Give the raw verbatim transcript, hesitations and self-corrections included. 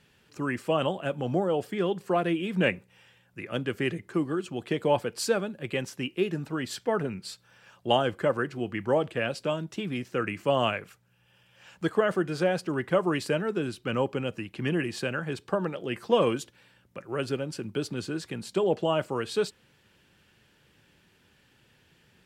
three final at Memorial Field Friday evening. The undefeated Cougars will kick off at seven against the eight and three Spartans. Live coverage will be broadcast on T V thirty-five. The Crawford Disaster Recovery Center that has been open at the community center has permanently closed, but residents and businesses can still apply for assistance.